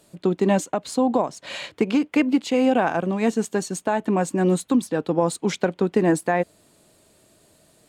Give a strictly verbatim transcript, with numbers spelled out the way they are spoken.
tautinės apsaugos. Taigi, kaipgi čia yra? Ar naujasis tas įstatymas nenustums Lietuvos už tarptautinės teisės?